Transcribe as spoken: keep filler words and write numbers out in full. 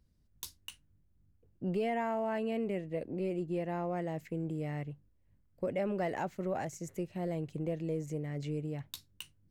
Gerawa nyandirde geɗi gerawa wala findi yari ko ɗemgal afro assistic halanki nder lesdi Nigeria.